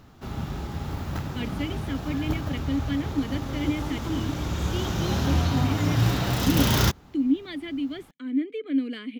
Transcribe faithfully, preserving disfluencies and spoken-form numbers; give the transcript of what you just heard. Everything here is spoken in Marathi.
अडचणीत सापडलेल्या प्रकल्पाला मदत करण्यासाठी तुम्ही माझा दिवस आनंदी बनवला आहे.